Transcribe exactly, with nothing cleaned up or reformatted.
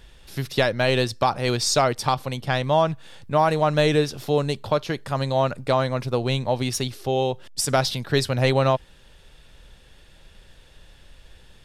fifty-eight metres, but he was so tough when he came on. ninety-one metres for Nick Kotrick coming on, going onto the wing, obviously, for Sebastian Kris when he went off.